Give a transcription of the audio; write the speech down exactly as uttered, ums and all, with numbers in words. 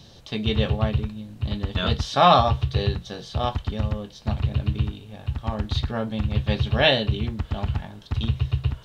to get it white again. And if yep. it's soft, it's a soft yellow, it's not going to be uh, hard scrubbing. If it's red, you don't have teeth.